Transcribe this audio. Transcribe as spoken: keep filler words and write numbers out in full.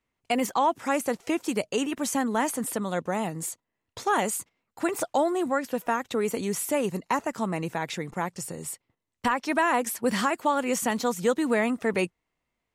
And is all priced at fifty to eighty percent less than similar brands. Plus, Quince only works with factories that use safe and ethical manufacturing practices. Pack your bags with high-quality essentials you'll be wearing for vacation.